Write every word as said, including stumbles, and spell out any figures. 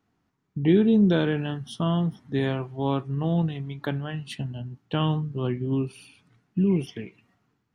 During the Renaissance there were no naming conventions and terms were used loosely.